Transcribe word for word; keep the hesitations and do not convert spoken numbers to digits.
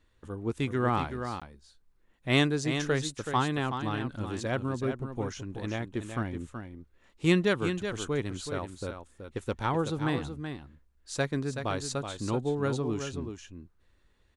with eager eyes, and as he and traced as he the fine the outline, outline of his admirably proportioned and active frame, frame he, endeavored he endeavored to persuade, to persuade himself, himself that, that if the powers, if the powers of, man, of man, seconded, seconded by such by noble, noble resolution, resolution